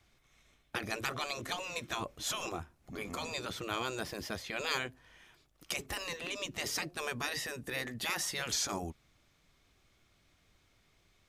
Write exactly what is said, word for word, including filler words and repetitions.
al cantar con Incógnito suma, porque Incógnito es una banda sensacional que está en el límite exacto, me parece, entre el jazz y el soul.